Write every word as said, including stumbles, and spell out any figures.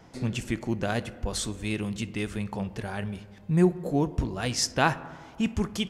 Com dificuldade posso ver onde devo encontrar-me. Meu corpo lá está. E por que